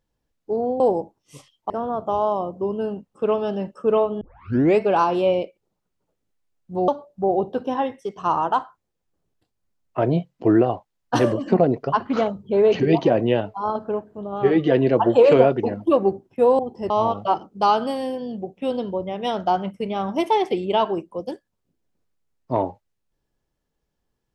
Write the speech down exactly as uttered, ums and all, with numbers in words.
오, 대단하다. 너는 그러면은 그런 계획을 아예 뭐, 뭐 어떻게 할지 다 알아? 아니, 몰라. 내 목표라니까? 아, 그냥 계획이야? 계획이 아니야. 아, 그렇구나. 계획이 아니라 아, 목표야, 계획, 그냥. 목표, 목표. 대단. 어, 나, 나는 목표는 뭐냐면 나는 그냥 회사에서 일하고 있거든? 어.